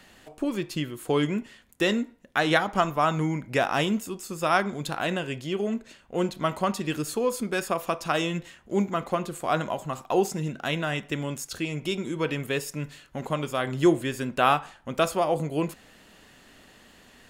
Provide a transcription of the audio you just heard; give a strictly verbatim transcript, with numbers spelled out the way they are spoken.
positive Folgen, denn Japan war nun geeint sozusagen unter einer Regierung und man konnte die Ressourcen besser verteilen und man konnte vor allem auch nach außen hin Einheit demonstrieren gegenüber dem Westen und konnte sagen, jo, wir sind da, und das war auch ein Grund,